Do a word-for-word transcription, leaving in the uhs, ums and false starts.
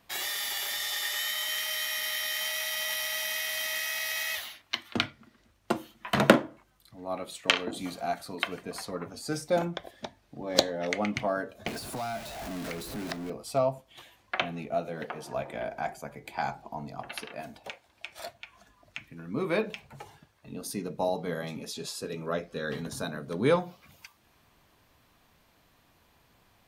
A lot of strollers use axles with this sort of a system, where uh, one part is flat and goes through the wheel itself, and the other is like a acts like a cap on the opposite end. You can remove it, and you'll see the ball bearing is just sitting right there in the center of the wheel.